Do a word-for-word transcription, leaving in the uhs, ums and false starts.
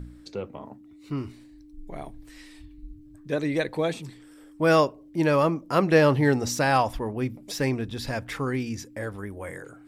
Step on. Hmm. Wow. Dudley, you got a question? Well, you know, I'm I'm down here in the South where we seem to just have trees everywhere.